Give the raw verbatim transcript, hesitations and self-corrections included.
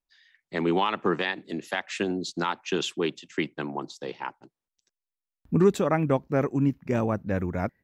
And we want to prevent infections, not just wait to treat them once they happen. Menurut seorang dokter unit gawat darurat,